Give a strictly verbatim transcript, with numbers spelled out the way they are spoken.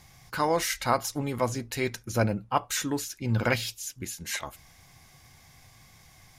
Moskauer Staatsuniversität seinen Abschluss in Rechtswissenschaften.